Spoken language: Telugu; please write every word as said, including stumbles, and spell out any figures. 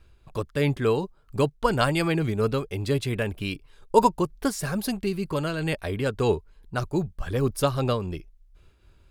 కొత్త ఇంట్లో గొప్ప నాణ్యమైన వినోదం ఎంజాయ్ చేయడానికి ఒక కొత్త శామ్సంగ్ టీవీ కొనాలనే ఐడియాతో నాకు భలే ఉత్సాహంగా ఉంది.